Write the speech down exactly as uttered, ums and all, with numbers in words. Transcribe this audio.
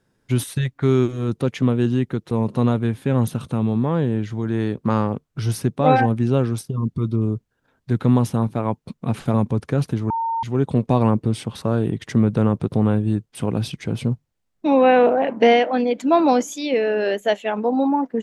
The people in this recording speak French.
Je sais que toi, tu m'avais dit que t'en, t'en avais fait à un certain moment et je voulais, ben, je sais pas, Ouais. j'envisage aussi un peu de, de commencer à faire un, à faire un podcast et je voulais, je voulais qu'on parle un peu sur ça et que tu me donnes un peu ton avis sur la situation. Ouais, ouais, ouais. Ben, honnêtement, moi aussi, euh, ça fait un bon moment que